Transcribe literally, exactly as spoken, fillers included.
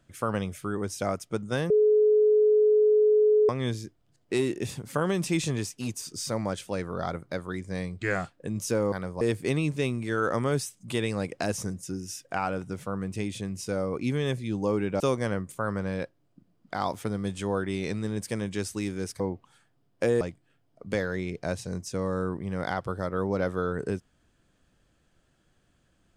fermenting fruit with stouts, but then as long as it, fermentation just eats so much flavor out of everything. Yeah. And so kind of like, if anything, you're almost getting like essences out of the fermentation. So even if you load it up, still going to ferment it out for the majority, and then it's going to just leave this co like berry essence or, you know, apricot or whatever. It's